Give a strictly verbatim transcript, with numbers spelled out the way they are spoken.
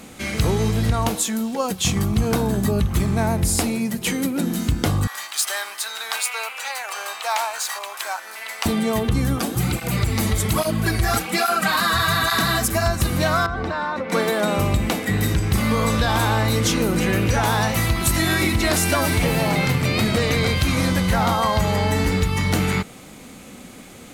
Holding on to what you know but cannot see the truth. It's them to lose the paradise forgotten in your youth. So open up your eyes, cause if you're not aware, people die and children cry, but still you just don't care. Do they hear the call?